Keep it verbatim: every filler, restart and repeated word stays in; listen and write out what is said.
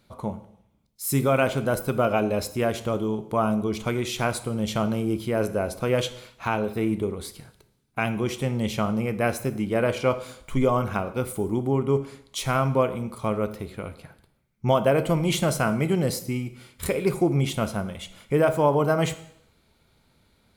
کن. سیگارش و دست بغل دستیش داد و با انگشت‌های شست و نشانه یکی از دست‌هایش حلقه‌ای درست کرد. انگشت نشانه دست دیگرش را توی آن حلقه فرو برد و چند بار این کار را تکرار کرد. مادرتو میشناسم، میدونستی؟ خیلی خوب میشناسمش. یه دفعه آوردمش.